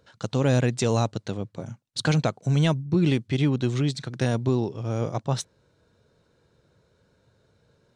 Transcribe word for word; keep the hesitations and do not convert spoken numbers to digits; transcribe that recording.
которая родила пэ тэ вэ пэ. Скажем так, у меня были периоды в жизни, когда я был э, опасным